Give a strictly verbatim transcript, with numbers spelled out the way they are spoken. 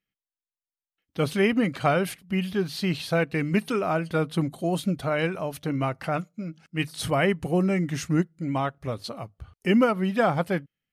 Das Leben in Calw bildet sich seit dem Mittelalter zum großen Teil auf dem markanten, mit zwei Brunnen geschmückten Marktplatz ab. Immer wieder hatte